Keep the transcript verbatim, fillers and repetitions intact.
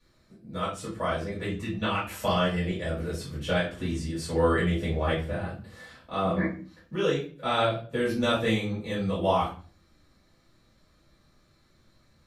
Not surprising. They did not find any evidence of a giant plesiosaur or anything like that. Um, okay. Really, uh, there's nothing in the lock